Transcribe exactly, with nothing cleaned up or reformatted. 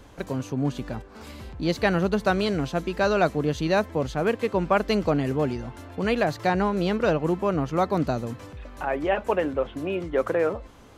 con su música. Y es que a nosotros también nos ha picado la curiosidad por saber qué comparten con el bólido. Unai Lascano, miembro del grupo, nos lo ha contado. Allá por el dos mil, yo creo,